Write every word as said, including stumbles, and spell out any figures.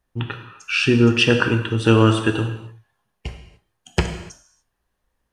She will check into the hospital.